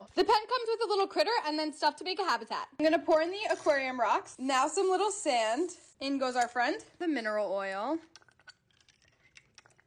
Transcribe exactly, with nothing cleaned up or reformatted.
The pen comes with a little critter and then stuff to make a habitat. I'm gonna pour in the aquarium rocks. Now some little sand. In goes our friend, the mineral oil.